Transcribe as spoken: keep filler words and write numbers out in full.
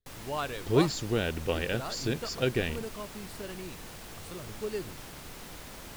Voice read by F six again.